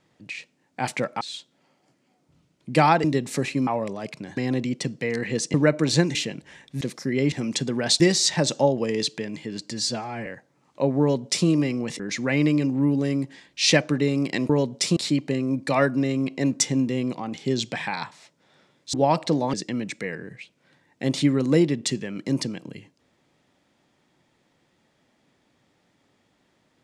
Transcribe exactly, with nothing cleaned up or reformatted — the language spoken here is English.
after us. God intended for human our likeness, humanity to bear his representation, to create him to the rest. This has always been his desire. A world teeming with reigning and ruling, shepherding, and world keeping, gardening, and tending on his behalf. So he walked along his image bearers, and he related to them intimately.